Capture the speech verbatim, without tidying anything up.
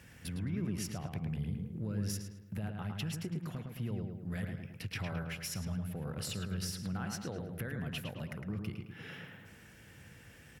really stopping me was that I just didn't quite feel ready to charge someone for a service when I still very much felt like a rookie.